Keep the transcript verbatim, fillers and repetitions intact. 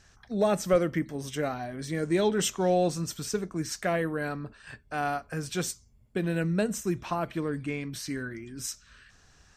lots of other people's jives. You know, the Elder Scrolls and specifically Skyrim uh, has just been an immensely popular game series.